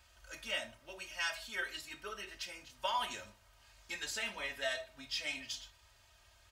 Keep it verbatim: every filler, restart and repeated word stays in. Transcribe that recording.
Again, what we have here is the ability to change volume in the same way that we changed